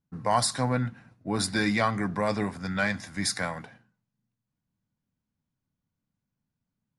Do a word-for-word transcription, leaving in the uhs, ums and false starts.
Boscawen was the younger brother of the ninth Viscount.